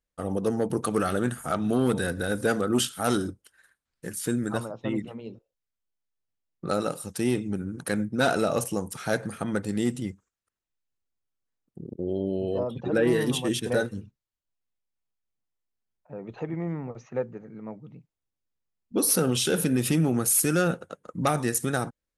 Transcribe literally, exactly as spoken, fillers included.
رمضان مبروك ابو العالمين حمودة، ده ده ملوش حل. الفيلم ده اه، من الافلام خطير. الجميله. لا لا خطير، من كانت نقلة اصلا في حياة محمد هنيدي، انت بتحب وخلاه مين من يعيش عيشة الممثلات؟ تانية. آه، بتحب مين من الممثلات اللي موجودين؟ بص انا مش شايف ان في ممثلة بعد ياسمين عبد